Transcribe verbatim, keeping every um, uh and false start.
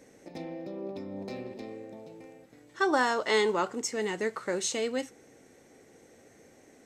Hello and welcome to another Crochet with